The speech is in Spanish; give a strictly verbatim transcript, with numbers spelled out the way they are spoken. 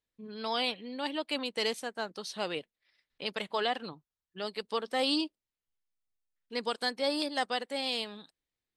No es, no es lo que me interesa tanto saber. En preescolar no. Lo que importa ahí, lo importante ahí es la parte